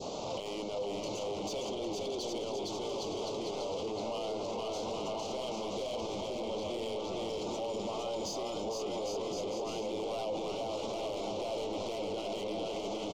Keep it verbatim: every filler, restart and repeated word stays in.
And, you know, you know, taking this film, you know, it was my, my, my family that pretty much did all the behind the scenes work, that grinded it out, and got everything done.